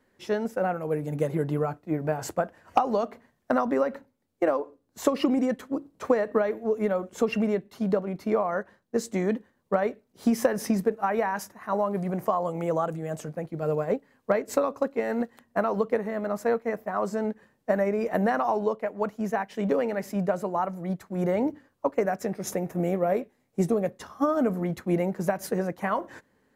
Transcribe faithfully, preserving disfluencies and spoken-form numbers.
and I don't know what you're gonna get here, D-Rock, do your best, but I'll look and I'll be like, you know, social media tw twit, right? Well, you know, social media T W T R, this dude, right? He says he's been, I asked, how long have you been following me? A lot of you answered, thank you, by the way, right? So I'll click in and I'll look at him and I'll say, okay, one thousand eighty, and then I'll look at what he's actually doing and I see he does a lot of retweeting. Okay, that's interesting to me, right? He's doing a ton of retweeting because that's his account.